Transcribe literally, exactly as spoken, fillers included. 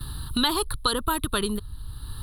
మెహక్ పొరపాటు పడింది.